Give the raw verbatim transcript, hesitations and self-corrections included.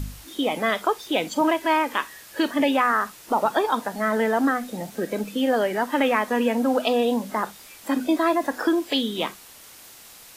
เขียนน่ะก็เขียนช่วงแรกๆอ่ะคือภรรยาบอกว่าเอ้ยออกจากงานเลยแล้วมาเขียนหนังสือเต็มที่เลยแล้วภรรยาจะเลี้ยงดูเองแบบจำไม่ได้น่าจะครึ่งปีอ่ะ